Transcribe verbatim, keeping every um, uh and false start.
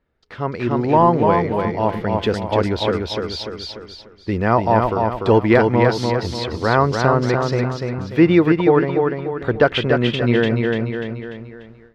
come a come long, long way, way from offering, offering just audio services. They now they offer, offer Dolby Atmos and surround sound mixing, video recording, production and engineering,